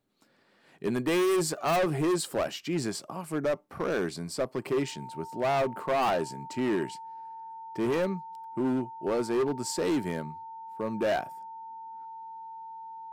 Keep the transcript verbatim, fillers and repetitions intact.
In the days of his flesh, Jesus offered up prayers and supplications with loud cries and tears to him who was able to save him from death.